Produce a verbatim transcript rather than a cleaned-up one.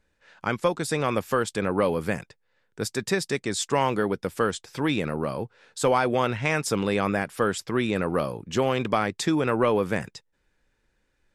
I'm focusing on the first in a row event. The statistic is stronger with the first three in a row, so I won handsomely on that first three in a row, joined by two in a row event.